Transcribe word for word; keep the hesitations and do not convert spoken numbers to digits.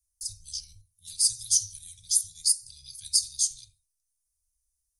Major i el Centre Superior d'Estudis de la Defensa Nacional.